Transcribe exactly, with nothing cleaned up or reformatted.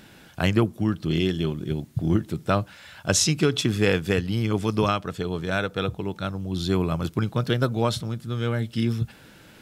Ainda eu curto ele, eu, eu curto e tal. Assim que eu tiver velhinho, eu vou doar para a Ferroviária para ela colocar no museu lá. Mas, por enquanto, eu ainda gosto muito do meu arquivo.